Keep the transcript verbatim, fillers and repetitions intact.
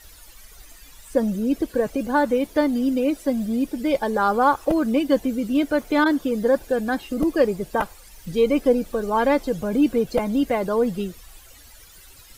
संगीत प्रतिभा दे धनी ने संगीत दे अलावा होरनें गतिविधियें पर ध्यान केंद्रत करना शुरू करी दित्ता, जेह्दे करी परोआरै च बड़ी बेचैनी पैदा होई गेई।